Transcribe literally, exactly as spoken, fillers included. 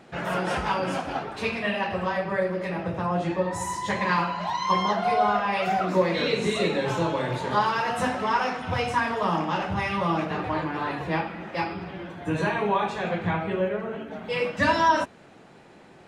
I was, I was kicking it at the library, looking at pathology books, checking out homunculi and goiters. D and D in there somewhere, I'm sure. A lot of, t lot of playtime alone, a lot of playing alone at that point in my life. Yep, yep. Does that watch have a calculator on it? It does.